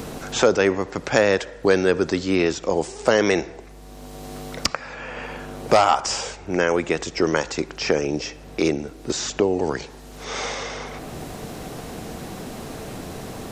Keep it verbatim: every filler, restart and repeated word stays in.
so they were prepared when there were the years of famine. But now we get a dramatic change in the story.